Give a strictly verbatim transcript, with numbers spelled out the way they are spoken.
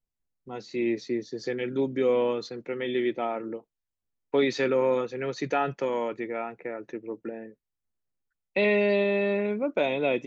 Ma sì, sì, se sei nel dubbio sempre meglio evitarlo. Poi se lo se ne usi tanto ti crea anche altri problemi. E va bene dai.